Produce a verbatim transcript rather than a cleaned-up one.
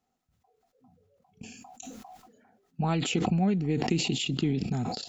мальчик мой две тысячи девятнадцать